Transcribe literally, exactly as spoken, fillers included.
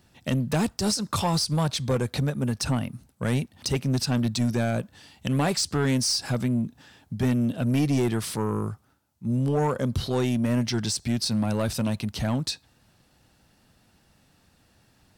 And that doesn't cost much but a commitment of time, right? Taking the time to do that. In my experience, having been a mediator for more employee-manager disputes in my life than I can count,